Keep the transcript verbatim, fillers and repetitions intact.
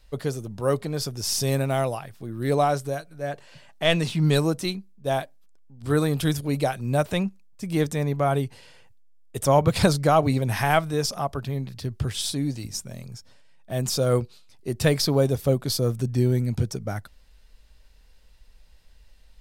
because of the brokenness of the sin in our life. We realize that, that and the humility that really and truthfully we got nothing to give to anybody. It's all because God, we even have this opportunity to pursue these things. And so it takes away the focus of the doing and puts it back.